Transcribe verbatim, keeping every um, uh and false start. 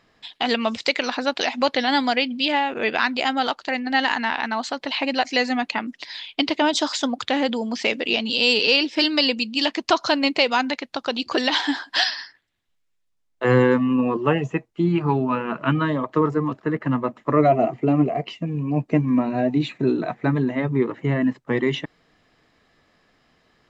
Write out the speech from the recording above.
لما بفتكر لحظات الاحباط اللي انا مريت بيها بيبقى عندي امل اكتر ان انا لا انا انا وصلت لحاجه دلوقتي لازم اكمل. انت كمان شخص مجتهد ومثابر، يعني ايه ايه الفيلم اللي بيديلك الطاقه ان انت يبقى عندك الطاقه دي كلها؟ أم والله يا ستي، هو انا يعتبر زي ما قلت لك انا بتفرج على افلام الاكشن، ممكن ماليش في الافلام اللي هي بيبقى فيها انسبيريشن